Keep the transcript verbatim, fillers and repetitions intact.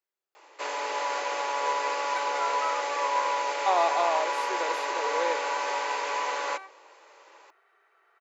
啊啊，是的，是的，我也